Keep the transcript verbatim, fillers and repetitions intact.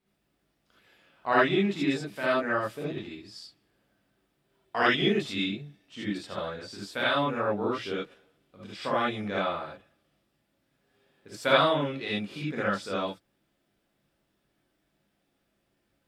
Our unity isn't found in our affinities. Our unity, Jude is telling us, is found in our worship of the triune God. It's found in keeping ourselves